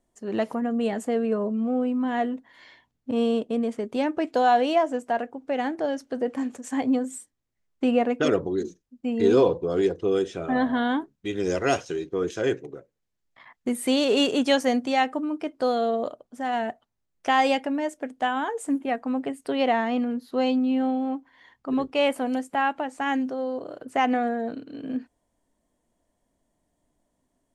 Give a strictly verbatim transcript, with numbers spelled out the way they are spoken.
Entonces, la economía se vio muy mal eh, en ese tiempo y todavía se está recuperando después de tantos años. Sigue recu- Claro, porque sigue. quedó todavía toda esa, Ajá. viene de arrastre de toda esa época. Sí, sí, y, y yo sentía como que todo, o sea, cada día que me despertaba sentía como que estuviera en un sueño, como que eso no estaba pasando, o sea, no,